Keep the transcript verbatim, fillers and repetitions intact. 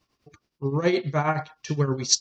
right back to where we started.